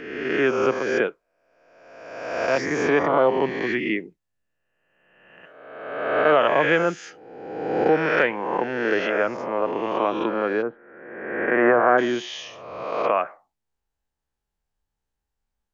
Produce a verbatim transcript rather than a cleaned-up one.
E desaparecer. Acho que esse é o ponto positivo. Agora, obviamente, como tem, como é gigante, não dá para falar tudo de uma vez, e há vários, sei lá,